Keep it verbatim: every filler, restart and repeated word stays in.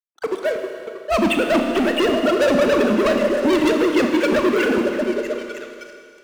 Обычно там в темноте, на втором банане надевали, неизвестно кем и когда выбрали.